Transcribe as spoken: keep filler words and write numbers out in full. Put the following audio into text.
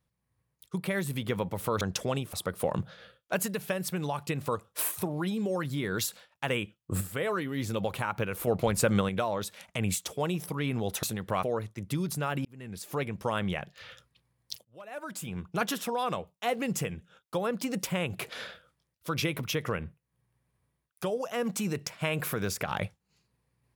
Who cares if you give up a first and twenty prospect for him? That's a defenseman locked in for three more years at a very reasonable cap hit at four point seven million dollars, and he's twenty-three and will turn in your profit. The dude's not even in his friggin' prime yet. Whatever team, not just Toronto, Edmonton, go empty the tank for Jakob Chychrun. Go empty the tank for this guy.